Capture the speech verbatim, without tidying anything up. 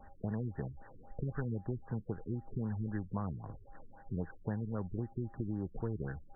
in Asia, covering a distance of eighteen hundred miles and extending obliquely to the equator